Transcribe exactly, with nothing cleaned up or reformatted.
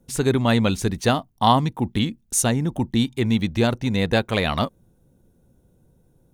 സകരുമായി മത്സരിച്ച ആമിക്കുട്ടി, സൈനുക്കുട്ടി എന്നീ വിദ്യാർത്ഥി നേതാക്കളെയാണ്